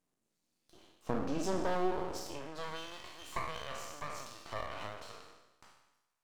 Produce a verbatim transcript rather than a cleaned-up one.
Von diesem Bau ist ebenso wenig wie von der ersten Basilika erhalten.